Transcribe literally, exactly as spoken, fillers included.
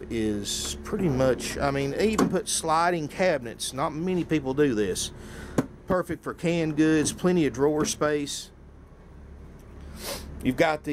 is pretty much, I mean, they even put sliding cabinets. Not many people do this. Perfect for canned goods, plenty of drawer space. You've got the